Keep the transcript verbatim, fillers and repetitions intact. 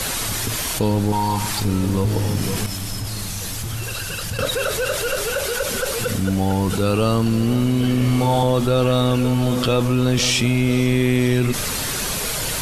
Baba مادرم مادرم قبل شیر